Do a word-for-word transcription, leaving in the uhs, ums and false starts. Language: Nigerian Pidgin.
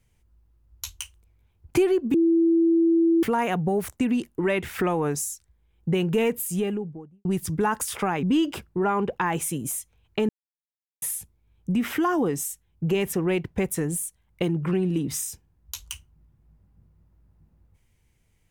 Three bees fly above three red flowers, then gets yellow body with black stripe, big round eyes, and the flowers get red petals and green leaves.